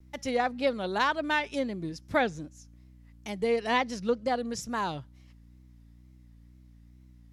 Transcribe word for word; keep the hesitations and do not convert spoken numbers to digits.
I tell you, I've given a lot of my enemies presents, and they, and I just looked at them and smiled.